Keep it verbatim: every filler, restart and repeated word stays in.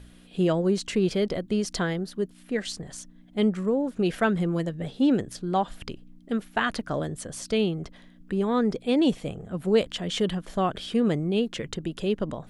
He always treated at these times with fierceness, and drove me from him with a vehemence lofty, emphatical, and sustained, beyond anything of which I should have thought human nature to be capable.